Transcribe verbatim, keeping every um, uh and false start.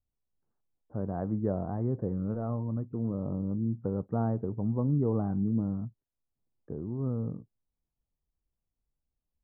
Thời đại bây giờ ai giới thiệu nữa đâu, nói chung là tự apply tự phỏng vấn vô làm, nhưng mà kiểu ờ,